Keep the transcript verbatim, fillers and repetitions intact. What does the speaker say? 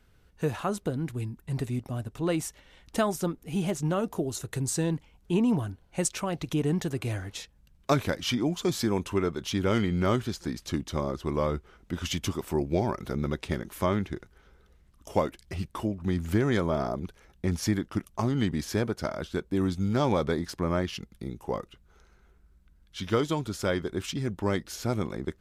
Her husband, when interviewed by the police, tells them he has no cause for concern anyone has tried to get into the garage. OK, she also said on Twitter that she had only noticed these two tyres were low because she took it for a warrant and the mechanic phoned her. Quote, he called me very alarmed and said it could only be sabotage, that there is no other explanation, end quote. She goes on to say that if she had braked suddenly, the